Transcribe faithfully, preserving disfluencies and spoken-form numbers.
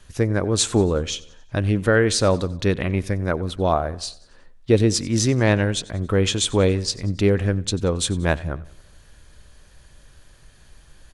anything that was foolish, and he very seldom did anything that was wise. Yet his easy manners and gracious ways endeared him to those who met him.